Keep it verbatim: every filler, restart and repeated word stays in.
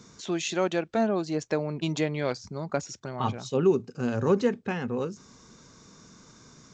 Și Roger Penrose este un ingenios, nu? Ca să spunem așa. Absolut. Roger Penrose